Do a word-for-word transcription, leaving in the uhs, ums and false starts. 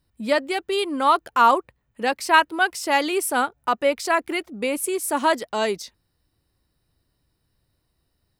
यद्यपि knock out रक्षात्मक शैलीसँ अपेक्षाकृत बेसी सहज अछि।